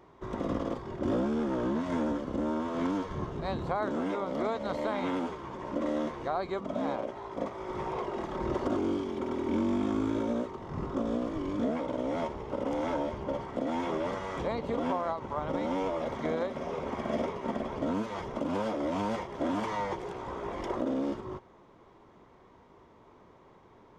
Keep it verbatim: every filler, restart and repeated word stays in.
Man, the tires are doing good in the sand. Gotta give them that. Ain't too far out in front of me. That's good.